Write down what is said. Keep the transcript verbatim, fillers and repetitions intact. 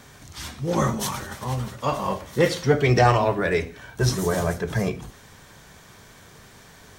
More water all over. Uh-oh, it's dripping down already. This is the way I like to paint.